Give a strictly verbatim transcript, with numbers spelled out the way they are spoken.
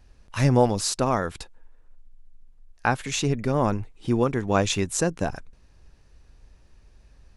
I am almost starved." After she had gone, he wondered why she had said that.